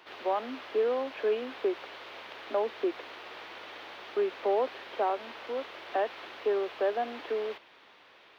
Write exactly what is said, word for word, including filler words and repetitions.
one zero three six, no six. Report Klagenfurt at zero seven two.